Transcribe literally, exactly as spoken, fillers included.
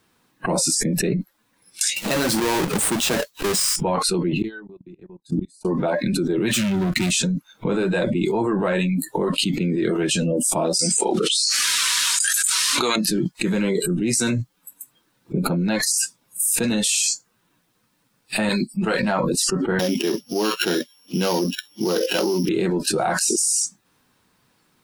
process can take. And as well, if we check this box over here, we'll be able to restore back into the original location, whether that be overwriting or keeping the original files and folders. Go into giving it a reason, we come next, finish, and right now it's preparing the worker node where that will be able to access.